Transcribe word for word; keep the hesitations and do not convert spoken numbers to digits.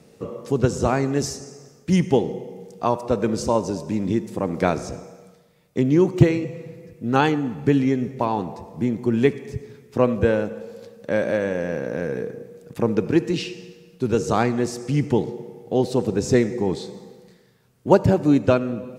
for the Zionist people after the missiles has been hit from Gaza. In U K, nine billion pounds being collected from the, uh, uh, from the British to the Zionist people, also for the same cause. What have we done